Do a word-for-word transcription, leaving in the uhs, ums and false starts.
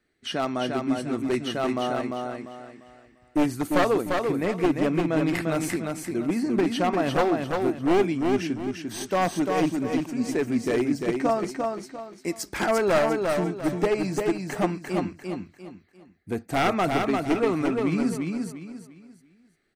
Shammai, the reason of Beit Shammai is the following. The reason Beit Shammai holds that really you should, you should start with eight and eighties every day is because it's parallel to the days that come in. The Tama, the Beit Hillel, and the reason